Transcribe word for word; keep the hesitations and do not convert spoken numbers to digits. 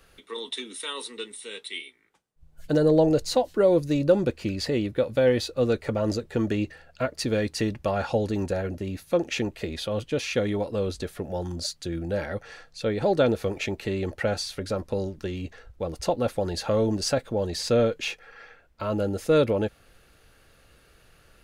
April two thousand thirteen. And then along the top row of the number keys here, you've got various other commands that can be activated by holding down the function key. So I'll just show you what those different ones do now. So you hold down the function key and press, for example, the, well, the top left one is home, the second one is search, and then the third one, if